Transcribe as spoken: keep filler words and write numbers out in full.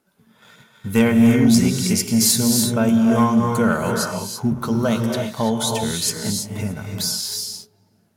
Their music is consumed by young girls who collect posters and pin-ups.